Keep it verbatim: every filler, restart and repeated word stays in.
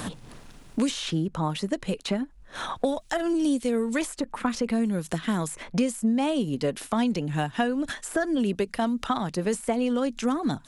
Was she part of the picture? Or only the aristocratic owner of the house, dismayed at finding her home suddenly become part of a celluloid drama?